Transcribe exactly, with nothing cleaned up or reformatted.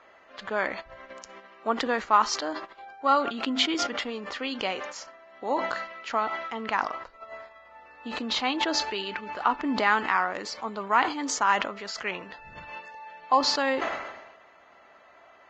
to go. Want to go faster? Well, you can choose between three gaits: walk, trot, and gallop. You can change your speed with the up and down arrows on the right hand side of your screen. Also,